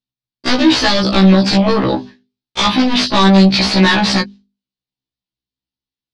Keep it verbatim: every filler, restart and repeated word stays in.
Other cells are multimodal, often responding to somatosensory